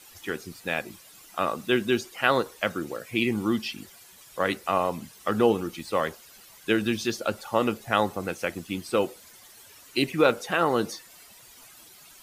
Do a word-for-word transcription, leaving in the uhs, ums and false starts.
here at Cincinnati. Um, there, there's talent everywhere. Hayden Rucci, right? Um, or Nolan Rucci, sorry. There, there's just a ton of talent on that second team. So if you have talent,